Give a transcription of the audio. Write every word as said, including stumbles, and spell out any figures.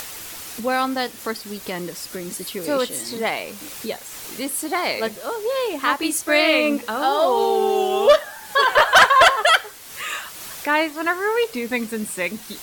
We're on that first weekend of spring situation. So it's today. Yes. It's today. Let's, oh, yay. Happy, Happy spring. spring. Oh. oh. Guys, whenever we do things in sync,